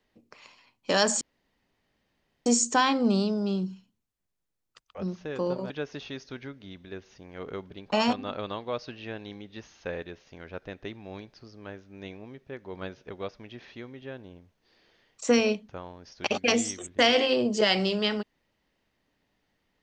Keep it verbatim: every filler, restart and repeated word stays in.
Eu assisto anime Pode um ser também. pouco. Eu já assisti Estúdio Ghibli, assim. Eu, eu brinco que eu É, não, eu não gosto de anime de série, assim. Eu já tentei muitos, mas nenhum me pegou. Mas eu gosto muito de filme e de anime. sei. Então, Estúdio É que a Ghibli. série de anime é